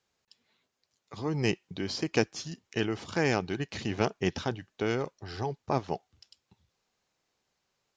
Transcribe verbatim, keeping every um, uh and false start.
René de Ceccati est le frère de l'écrivain et traducteur Jean Pavan.